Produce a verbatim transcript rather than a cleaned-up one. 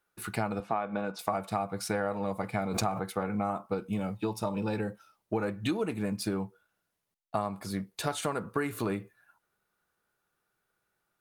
for kind of the five minutes, five topics there. I don't know if I counted topics right or not, but, you know, you'll tell me later. What I do want to get into, um, because we touched on it briefly,